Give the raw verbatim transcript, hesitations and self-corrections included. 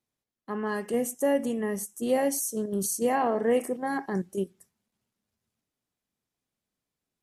Amb aquesta dinastia s'inicià el Regne Antic.